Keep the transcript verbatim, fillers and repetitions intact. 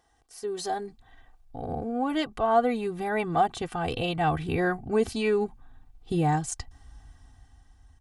Susan, would it bother you very much if I ate out here with you?" he asked.